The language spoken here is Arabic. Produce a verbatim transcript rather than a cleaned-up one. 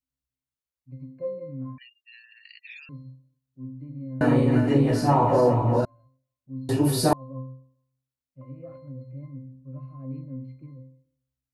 بتتكلم مع والدنيا الدنيا صعبة والظروف صعبة، فإيه يا أحمد كامل بالراحة علينا مش كده.